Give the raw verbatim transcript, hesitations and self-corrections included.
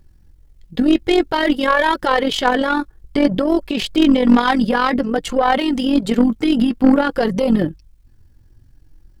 द्वीपें पर ञारां कार्यशालां ते दो किश्ती निर्माण यार्ड मछुआरें दियें जरूरतें गी पूरा करदे न।